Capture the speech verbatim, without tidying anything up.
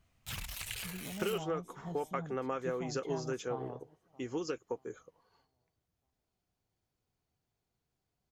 Próżno chłopak namawiał i za uzdę ciągnął, i wózek popychał.